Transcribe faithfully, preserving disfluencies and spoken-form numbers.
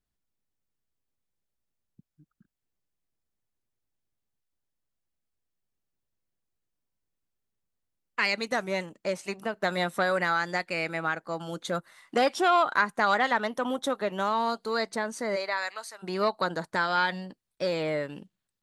Ay, a mí también. Slipknot también fue una banda que me marcó mucho. De hecho, hasta ahora lamento mucho que no tuve chance de ir a verlos en vivo cuando estaban